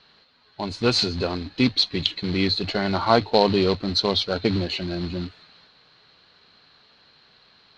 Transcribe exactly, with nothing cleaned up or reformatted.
Once this is done, DeepSpeech can be used to train a high-quality open-source recognition engine.